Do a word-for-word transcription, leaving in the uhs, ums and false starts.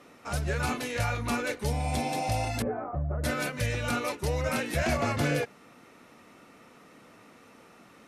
Llena mi alma de cumbia, saca de mí la locura y llévame.